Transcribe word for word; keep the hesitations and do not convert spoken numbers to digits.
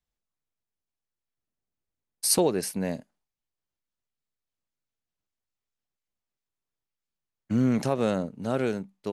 そうですね。うん、多分なると